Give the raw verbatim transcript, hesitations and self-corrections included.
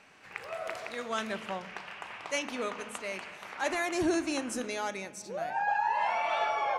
You're wonderful. Thank you, Open Stage. Are there any Whovians in the audience tonight?